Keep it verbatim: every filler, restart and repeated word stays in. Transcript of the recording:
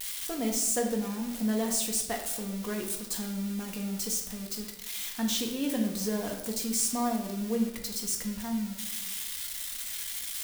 "For miss," said the man, in a less respectful and grateful tone than Maggie anticipated, and she even observed that he smiled and winked at his companion.